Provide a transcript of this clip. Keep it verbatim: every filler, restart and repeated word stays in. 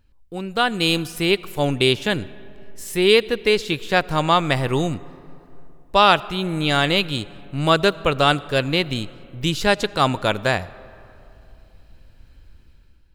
उं'दा namesake foundation सेह्‌त ते शिक्षा थमां महरूम भारती ञ्याणें गी मदद प्रदान करने दी दिशा च कम्म करदा ऐ।